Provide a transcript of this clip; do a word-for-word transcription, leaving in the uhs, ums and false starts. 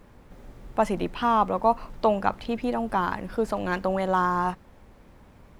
ประสิทธิภาพแล้วก็ตรงกับที่พี่ต้องการคือส่งงานตรงเวลา